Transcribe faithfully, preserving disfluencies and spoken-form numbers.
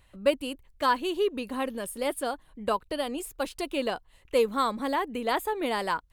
तब्येतीत काहीही बिघाड नसल्याचं डॉक्टरांनी स्पष्ट केलं तेव्हा आम्हाला दिलासा मिळाला.